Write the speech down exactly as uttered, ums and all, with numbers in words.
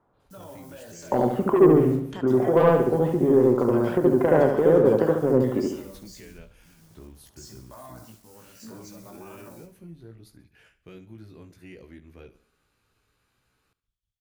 En psychologie, le courage est considéré comme un trait de caractère de la personnalité. War ein gutes Entree auf jeden Fall.